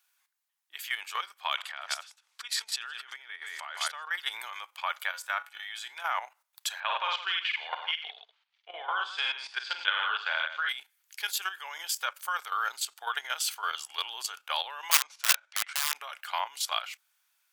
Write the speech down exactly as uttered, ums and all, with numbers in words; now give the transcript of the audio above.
If you enjoy the podcast, please consider giving it a five-star rating on the podcast app you're using now to help us reach more people. Or, since this endeavor is ad-free, consider going a step further and supporting us for as little as a dollar a month at patreon dot com slash